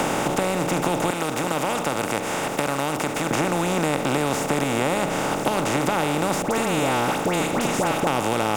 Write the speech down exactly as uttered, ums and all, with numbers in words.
autentico quello di una volta, perché erano anche più genuine le osterie. Oggi vai in osteria e chi sa tavola